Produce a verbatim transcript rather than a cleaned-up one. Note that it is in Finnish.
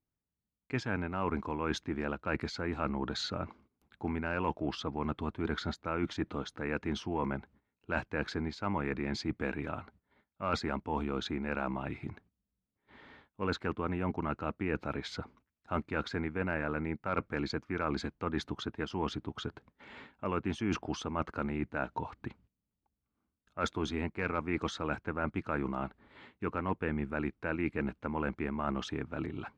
Kesäinen aurinko loisti vielä kaikessa ihanuudessaan, kun minä elokuussa vuonna tuhatyhdeksänsataayksitoista jätin Suomen lähteäkseni Samojedien Siperiaan, Aasian pohjoisiin erämaihin. Oleskeltuani jonkun aikaa Pietarissa, hankkiakseni Venäjällä niin tarpeelliset viralliset todistukset ja suositukset, aloitin syyskuussa matkani itää kohti. Astuin siihen kerran viikossa lähtevään pikajunaan, joka nopeammin välittää liikennettä molempien maanosien välillä.